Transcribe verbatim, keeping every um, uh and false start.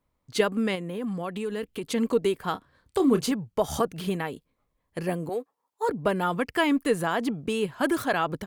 جب میں نے ماڈیولر کچن کو دیکھا تو مجھے بہت گھن آئی۔ رنگوں اور بناوٹ کا امتزاج بے حد خراب تھا۔